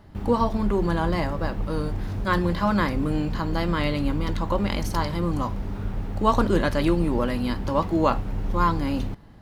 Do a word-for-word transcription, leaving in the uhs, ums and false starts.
กูเขาคงดูมาแล้วแหละว่าแบบเอองานมึงเท่าไหนมึงทำได้ไหมอะไรเงี้ยไม่งั้นเขาก็ไม่แอสไซน์ให้มึงหรอกกูว่าคนอื่นอาจจะยุ่งอยู่อะไรเงี้ยแต่ว่ากูอะว่างไง